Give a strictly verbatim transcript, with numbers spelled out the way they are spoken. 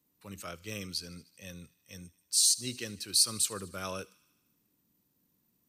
twenty-five games and, and, and sneak into some sort of ballot